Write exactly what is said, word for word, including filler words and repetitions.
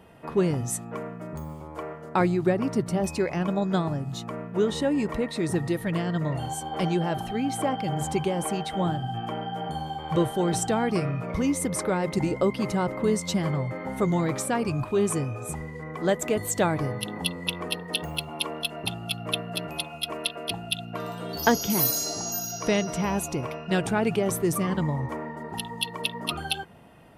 Quiz. Are you ready to test your animal knowledge? We'll show you pictures of different animals, and you have three seconds to guess each one. Before starting, please subscribe to the OkiTop Quiz channel for more exciting quizzes. Let's get started. A cat. Fantastic. Now try to guess this animal.